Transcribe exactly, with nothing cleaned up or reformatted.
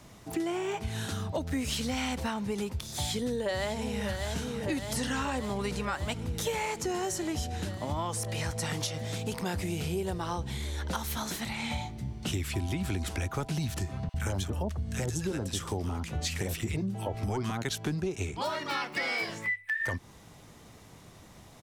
Blij op uw glijbaan wil ik glijden. Uw draaimolen die maakt mij keiduizelig. Oh, speeltuintje, ik maak u helemaal afvalvrij. Geef je lievelingsplek wat liefde. Ruim ze op tijdens de lenteschoonmaak. Schrijf je in op mooimakers punt be. Mooimakers!